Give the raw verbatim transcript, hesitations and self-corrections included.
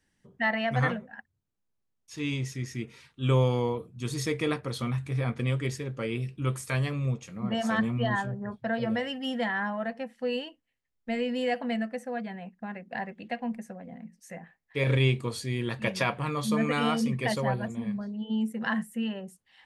Tarea para el Ajá. hogar. Sí, sí, sí. Lo, yo sí sé que las personas que han tenido que irse del país lo extrañan mucho, ¿no? Extrañan mucho. Demasiado. Yo, pero yo me divida, ahora que fui, me divida comiendo queso guayanés, con are- arepita con queso guayanés. O sea, Qué rico, sí. Las sí. cachapas no No son nada sé, sin las queso cachapas son guayanés. buenísimas. Así es.